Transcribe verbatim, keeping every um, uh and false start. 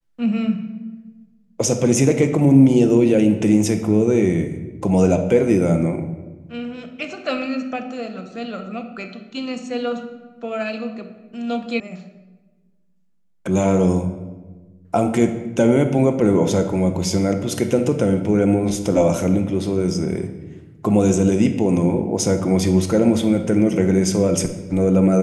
Ujú. O sea, pareciera que hay como un miedo ya intrínseco de, como de la pérdida, ¿no? Ujú. Eso también es parte de los celos, ¿no? Que tú tienes celos por algo que no quieres. Claro. Aunque también me pongo a, pre- o sea, como a cuestionar, pues qué tanto también podríamos trabajarlo incluso desde, como desde el Edipo, ¿no? O sea, como si buscáramos un eterno regreso al seno de la madre